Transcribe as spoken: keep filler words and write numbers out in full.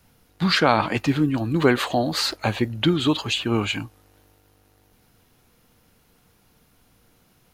Bouchard était venu en Nouvelle-France avec deux autres chirurgiens.